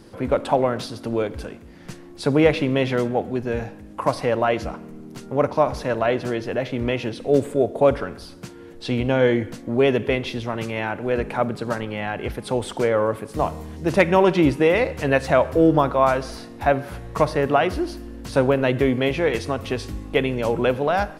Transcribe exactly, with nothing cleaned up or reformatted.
We've got tolerances to work to. So we actually measure what with a crosshair laser. And what a crosshair laser is, it actually measures all four quadrants. So you know where the bench is running out, where the cupboards are running out, if it's all square or if it's not. The technology is there, and that's how all my guys have crosshair lasers. So when they do measure, it's not just getting the old level out,